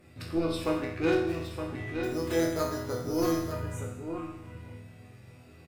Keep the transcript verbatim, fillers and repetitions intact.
com os fabricantes, os fabricantes, não tem atravessador, atravessador.